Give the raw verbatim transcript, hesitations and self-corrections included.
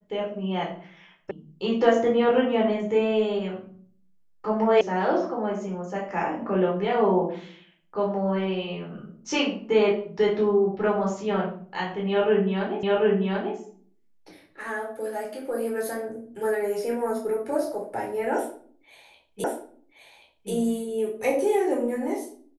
eternidad. ¿Y tú has tenido reuniones de como de asados, como decimos acá en Colombia, o como de, mm, sí, de, de tu promoción? ¿Han tenido reuniones? Ah, pues aquí, por ejemplo, son, bueno, le decimos grupos, compañeros, Sí, sí. y he tenido reuniones,